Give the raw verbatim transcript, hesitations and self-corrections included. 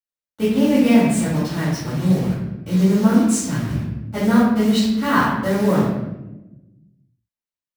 They came again several times for more, and in a month's time had not finished half their work.